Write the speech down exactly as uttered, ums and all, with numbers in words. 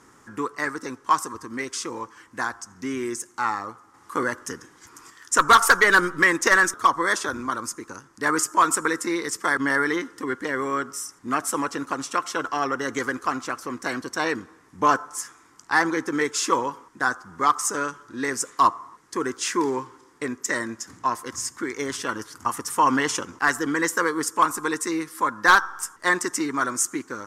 do everything possible to make sure that these are corrected. So Broxton being a maintenance corporation, Madam Speaker, their responsibility is primarily to repair roads, not so much in construction, although they are given contracts from time to time. But I'm going to make sure that Broxton lives up to the true intent of its creation, of its formation. As the Minister with responsibility for that entity, Madam Speaker,